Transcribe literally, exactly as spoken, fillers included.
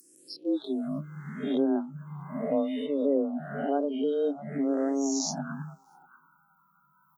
speaking the what it be